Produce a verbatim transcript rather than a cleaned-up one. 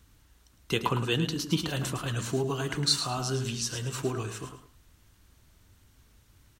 Der Konvent ist nicht einfach eine Vorbereitungsphase wie seine Vorläufer.